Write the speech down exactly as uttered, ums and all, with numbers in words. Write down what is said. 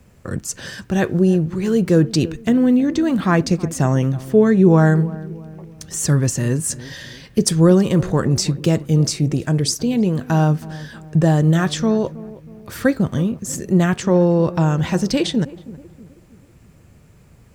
words, but I, we really go deep. And when you're doing high ticket selling for your services, it's really important to get into the understanding of the natural, frequently natural um, hesitation